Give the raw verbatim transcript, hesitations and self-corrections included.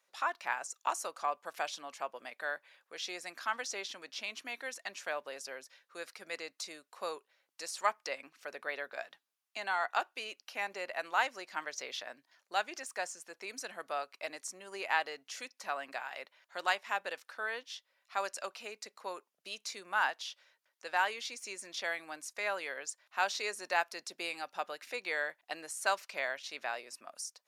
podcast, also called Professional Troublemaker, where she is in conversation with changemakers and trailblazers who have committed to, quote, disrupting for the greater good. In our upbeat, candid, and lively conversation, Lovey discusses the themes in her book and its newly added truth-telling guide, her life habit of courage, how it's okay to, quote, be too much, the value she sees in sharing one's failures, how she has adapted to being a public figure, and the self-care she values most.